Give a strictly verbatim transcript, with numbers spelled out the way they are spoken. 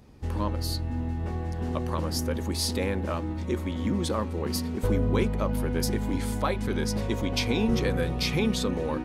Promise. A promise that if we stand up, if we use our voice, if we wake up for this, if we fight for this, if we change and then change some more,